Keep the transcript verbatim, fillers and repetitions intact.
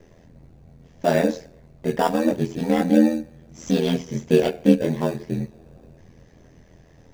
First, the government is enabling seniors to stay active and healthy.